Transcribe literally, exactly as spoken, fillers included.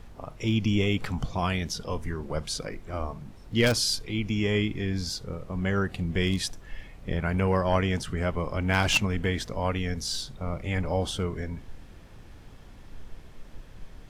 uh, A D A compliance of your website. Um, yes, A D A is uh, American-based, and I know our audience, we have a, a nationally based audience uh, and also an